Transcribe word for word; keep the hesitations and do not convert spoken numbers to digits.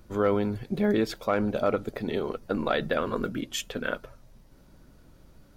Rowing, Darius climbed out of the canoe and lied down on the beach to nap.